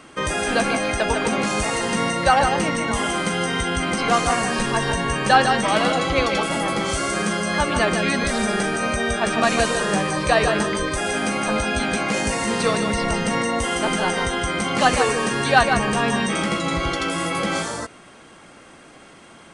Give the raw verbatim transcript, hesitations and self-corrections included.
だけ聞いた僕のガラスケーキの内側からの支配者誰もあらが剣を持たない神なる竜の島で始まりがどこである違いがなく神的意味で無常に押しましただから光をリアルのないのに